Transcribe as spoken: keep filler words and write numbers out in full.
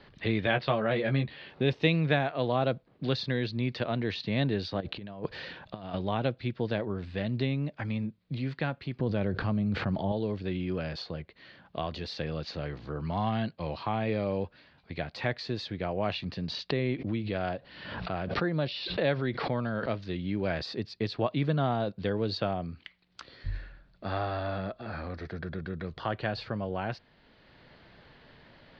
Hey, that's all right. I mean, the thing that a lot of listeners need to understand is like, you know, uh, a lot of people that were vending. I mean, you've got people that are coming from all over the U S. Like, I'll just say, let's say Vermont, Ohio. We got Texas, we got Washington State, we got uh, pretty much every corner of the U S. It's it's well, even uh, there was um uh, uh podcast from Alaska.